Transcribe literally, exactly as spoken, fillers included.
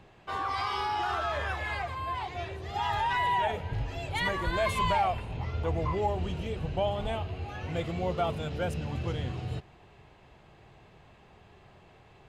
It's making less about the reward we get for balling out and making more about the investment we put in.